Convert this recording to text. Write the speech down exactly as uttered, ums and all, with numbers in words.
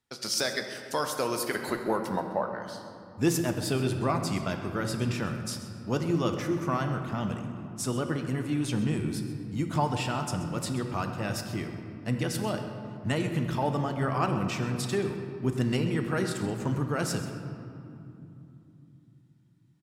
Just a second. First, though, let's get a quick word from our partners. This episode is brought to you by Progressive Insurance. Whether you love true crime or comedy, celebrity interviews or news, you call the shots on what's in your podcast queue. And guess what? Now you can call them on your auto insurance too, with the Name Your Price tool from Progressive.